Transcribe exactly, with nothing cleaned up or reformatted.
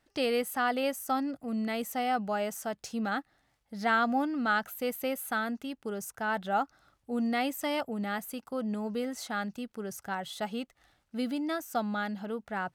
टेरेसाले सन् उन्नाइस सय बयसट्ठीमा रामोन माग्सेसे शान्ति पुरस्कार र उन्नाइस सय उनासीको नोबेल शान्ति पुरस्कारसहित विभिन्न सम्मानहरू प्राप्त